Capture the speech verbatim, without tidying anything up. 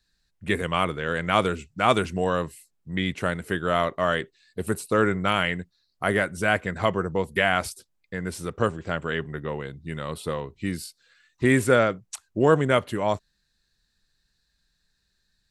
get him out of there. And now there's now there's more of me trying to figure out, all right, if it's third and nine, I got Zach and Hubbard are both gassed, and this is a perfect time for Abram to go in, you know. So he's he's uh warming up to all